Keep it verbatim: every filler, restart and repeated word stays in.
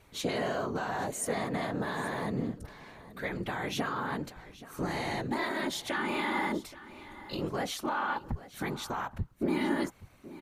Chilla Cinnamon, Grim D'Argent, Flemish Giant, English Slop, French Slop, News,